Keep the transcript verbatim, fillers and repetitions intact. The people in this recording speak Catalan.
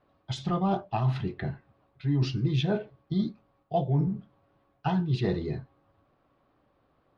Es troba a Àfrica: rius Níger i Ogun a Nigèria.